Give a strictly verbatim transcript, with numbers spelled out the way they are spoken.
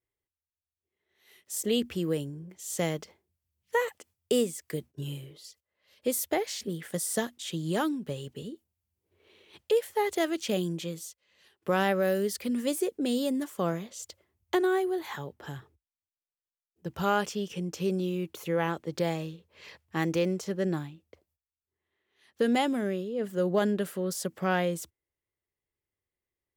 Sleepywing said, "That is good news, especially for such a young baby. If that ever changes, Briar-Rose can visit me in the forest, and I will help her." The party continued throughout the day and into the night. The memory of the wonderful surprise